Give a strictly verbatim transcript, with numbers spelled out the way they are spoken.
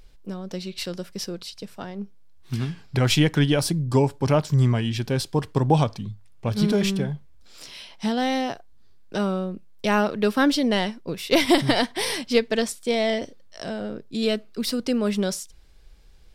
No, takže kšiltovky jsou určitě fajn. Mm-hmm. Další, jak lidi asi golf pořád vnímají, že to je sport pro bohatý. Platí to mm. ještě? Hele, uh, já doufám, že ne už. Mm. Že prostě uh, je, už jsou ty možnosti.